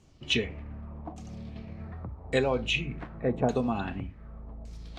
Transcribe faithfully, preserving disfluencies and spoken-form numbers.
J. E l'oggi è già domani.